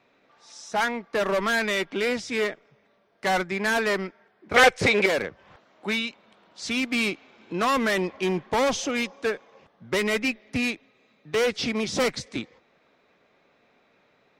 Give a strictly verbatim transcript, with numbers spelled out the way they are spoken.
Sancte Romane Ecclesiae, Cardinalem Ratzinger, qui sibi nomen imposuit Benedicti decimi sexti.